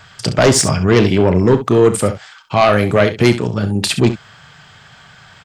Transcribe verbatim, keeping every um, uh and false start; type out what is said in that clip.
the baseline, really. You want to look good for hiring great people, and we